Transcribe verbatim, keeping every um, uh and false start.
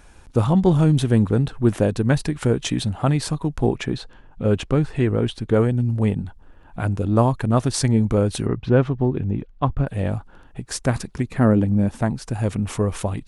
The humble homes of England, with their domestic virtues and honeysuckle porches, urge both heroes to go in and win, and the lark and other singing birds are observable in the upper air, ecstatically carolling their thanks to heaven for a fight.